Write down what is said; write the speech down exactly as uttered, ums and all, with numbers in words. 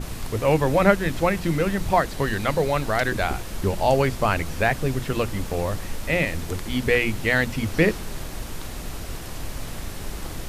With over one hundred twenty-two million parts for your number one ride or die, you'll always find exactly what you're looking for. And with eBay Guarantee Fit,